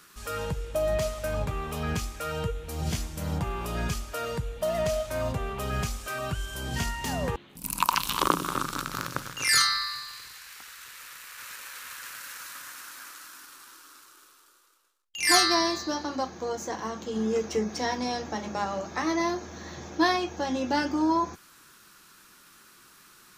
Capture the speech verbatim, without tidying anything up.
Welcome back po sa aking YouTube channel, Panibagong Araw, may panibago